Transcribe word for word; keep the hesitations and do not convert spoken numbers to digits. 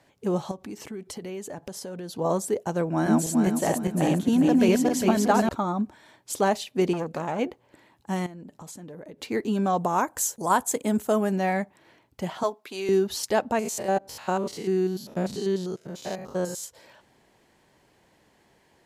It will help you through today's episode as well as the other ones. Wow, it's wow, at wow, making the basics fun dot com slash video guide. And I'll send it right to your email box. Lots of info in there to help you step by step, how to checklists,